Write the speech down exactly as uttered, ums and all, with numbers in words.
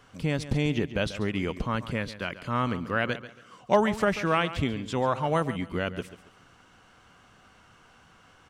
podcast page at best radio podcast dot com and grab it, or refresh your iTunes, or however you grab the